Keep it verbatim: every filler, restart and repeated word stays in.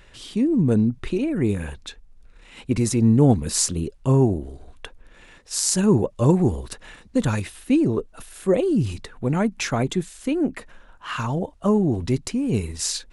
human period. It is enormously old, so old that I feel afraid when I try to think how old it is.